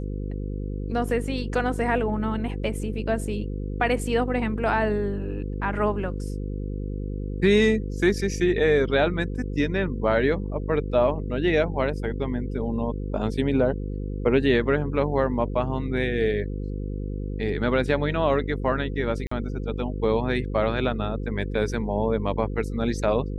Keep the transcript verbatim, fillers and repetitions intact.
No sé si conoces alguno en específico así, parecido, por ejemplo, al, a Roblox. Sí, sí, sí, sí, eh, realmente tienen varios apartados. No llegué a jugar exactamente uno tan similar, pero llegué, por ejemplo, a jugar mapas donde eh, me parecía muy innovador que Fortnite, que básicamente se trata de un juego de disparos de la nada, te mete a ese modo de mapas personalizados.